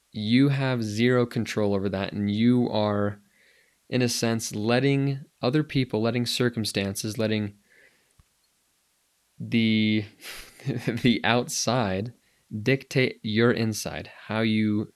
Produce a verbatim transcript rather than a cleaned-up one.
you have zero control over that, and you are, in a sense, letting other people, letting circumstances, letting the the outside dictate your inside, how you